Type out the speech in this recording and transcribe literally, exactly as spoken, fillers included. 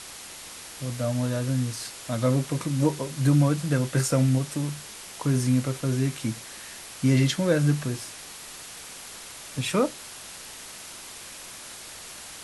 Vou dar uma olhada nisso. Agora eu vou, vou, deu uma outra ideia, vou pensar uma outra coisinha pra fazer aqui. E a gente conversa depois. Fechou?